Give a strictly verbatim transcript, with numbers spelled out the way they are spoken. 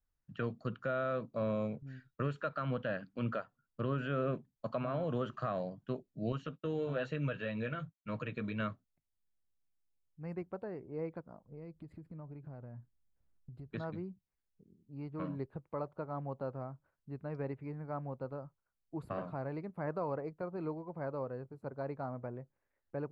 जो खुद का अ, हम्म। रोज का काम होता है उनका, रोज अ, कमाओ हाँ। रोज खाओ, तो वो सब तो हाँ। वैसे ही मर जाएंगे ना नौकरी के बिना। नहीं देख, पता है एआई का काम, एआई किस किस की नौकरी खा रहा है? जितना किसकी? भी ये जो हाँ लिखत पढ़त का काम होता था, जितना भी वेरिफिकेशन का काम होता था, उसमें हाँ खा रहा है। लेकिन फायदा हो रहा है, एक तरह से लोगों को फायदा हो रहा है। जैसे सरकारी काम है, पहले पहले